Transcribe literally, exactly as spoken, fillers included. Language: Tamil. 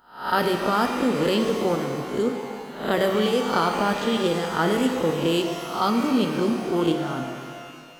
அதை பார்த்து உறைந்து போன முத்து கடவுளே காப்பாற்று என அலறிக்கொண்டே அங்கும் இங்கும் ஓடினான்.